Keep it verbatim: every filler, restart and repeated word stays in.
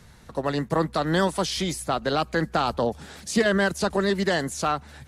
come l'impronta neofascista dell'attentato sia emersa con evidenza